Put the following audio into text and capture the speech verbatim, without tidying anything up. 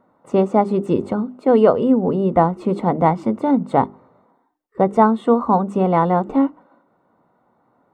接下去几周就有意无意的去传达室转转，和张淑红姐聊聊天。